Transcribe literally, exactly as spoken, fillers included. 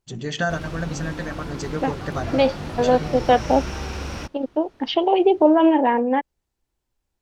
যদিও সেটা রান্না করাটা বিশাল একটা ব্যাপার নয়, যে কেউ বাহ, করতে পারে। বেশ ভালো বিষয়টা কিন্তু সেটা তো। কিন্তু আসলে ওই যে বললাম না, রান্না